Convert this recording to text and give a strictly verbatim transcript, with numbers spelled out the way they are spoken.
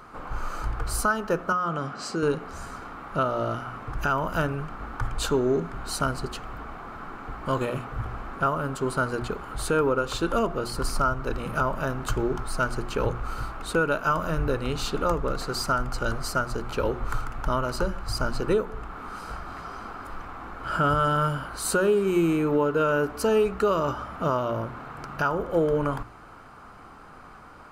sin theta 呢是呃 ln 除三十九 ，OK。ln 除三十九，所以我的十二个十三等于 ln 除三十九，所以我的 ln 等于十二个十三乘三十九，然后它是三十六。呃，所以我的这个呃 L O 呢？